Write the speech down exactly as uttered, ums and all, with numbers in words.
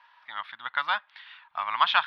עם הפידבק הזה, אבל מה שהכי